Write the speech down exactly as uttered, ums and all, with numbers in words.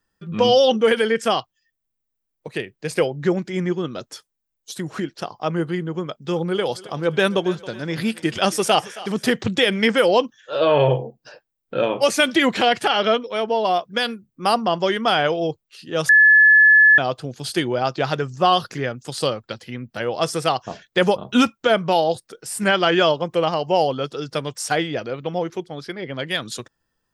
Mm. Barn, då är det lite så här. Okej, okay, det står, gå inte in i rummet. Stor skylt här. Ja, men jag går in i rummet. Dörren är låst. Ja, men jag bänder ut den. Den är riktigt, alltså så här, det var typ på den nivån. Oh. Oh. Och sen dog karaktären och jag bara, men mamman var ju med och jag att hon förstod att jag hade verkligen försökt att hinta. Alltså så här, ja, det var ja. uppenbart, snälla gör inte det här valet utan att säga det. De har ju fortfarande sin egen agent. Så